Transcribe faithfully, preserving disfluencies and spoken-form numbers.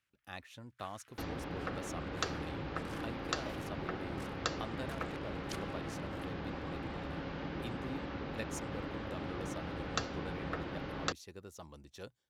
action task force പോലുള്ള സംഘടനകളെയും ഐക്യരാഷ്ട്രസഭയുടെയും അന്താരാഷ്ട്ര തലത്തിലുള്ള പരിശ്രമങ്ങളെ പിന്തുണയ്ക്കുന്നതിന് ഇന്ത്യയും ലക്സംബർഗും തമ്മിലുള്ള സഹകരണം തുടരേണ്ടതിന്റെ ആവശ്യകത സംബന്ധിച്ച്